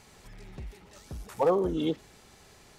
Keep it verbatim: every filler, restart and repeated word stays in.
What are we?